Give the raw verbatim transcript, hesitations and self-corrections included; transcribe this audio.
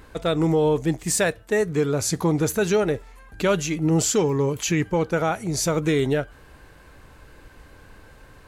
Numero ventisette della seconda stagione, che oggi non solo ci riporterà in Sardegna,